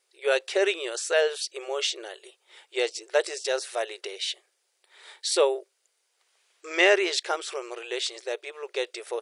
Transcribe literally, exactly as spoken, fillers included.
You are carrying yourselves emotionally. You are, that is just validation. So marriage comes from relations. There are people who get divorced